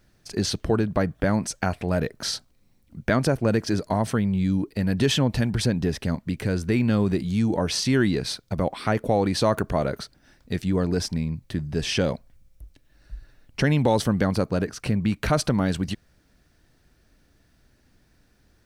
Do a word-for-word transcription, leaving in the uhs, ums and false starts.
is supported by Bounce Athletics. Bounce Athletics is offering you an additional ten percent discount because they know that you are serious about high-quality soccer products if you are listening to this show. Training balls from Bounce Athletics can be customized with your